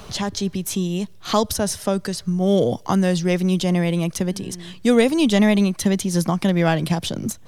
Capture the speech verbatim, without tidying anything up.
ChatGPT helps us focus more on those revenue generating activities. Mm. Your revenue generating activities is not going to be writing captions.